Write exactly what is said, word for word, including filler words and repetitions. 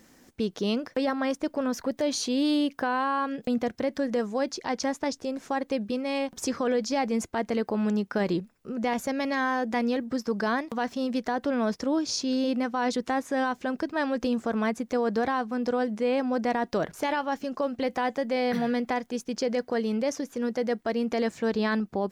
speaking. Ea mai este cunoscută și ca interpretul de voci, aceasta știind foarte bine psihologia din spatele comunicării. De asemenea, Daniel Buzdugan va fi invitatul nostru și ne va ajuta să aflăm cât mai multe informații, Teodora având rol de moderator. Seara va fi completată de momente artistice de colinde, susținute de părintele Florian Pop